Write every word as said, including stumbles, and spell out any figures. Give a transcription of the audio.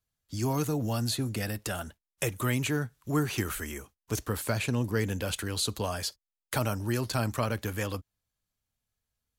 You're the ones who get it done. At Grainger, we're here for you with professional-grade industrial supplies. Count on real-time product availability.